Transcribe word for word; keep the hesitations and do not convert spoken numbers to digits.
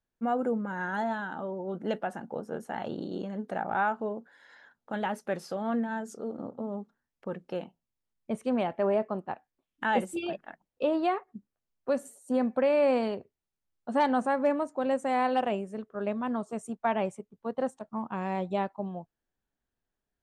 como abrumada o le pasan cosas ahí en el trabajo, con las personas o, o ¿por qué? Es que mira, te voy a contar. A ver Es si que cuéntame. ella, pues siempre, o sea, no sabemos cuál sea la raíz del problema. No sé si para ese tipo de trastorno haya como